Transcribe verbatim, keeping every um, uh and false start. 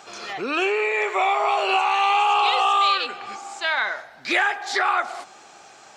today. Leave her alone! Excuse me, sir. Get your